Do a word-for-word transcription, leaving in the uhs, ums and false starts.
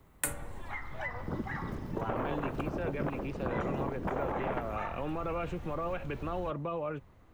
وعمل لي كيسه، جاب لي كيسه لون ابيض كده فيها. اول مره بقى اشوف مراوح بتنور بقى